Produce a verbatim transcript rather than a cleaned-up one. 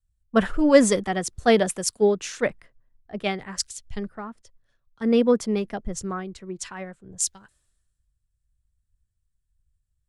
But who is it that has played us this gold trick? Again asked Pencroft, unable to make up his mind to retire from the spot.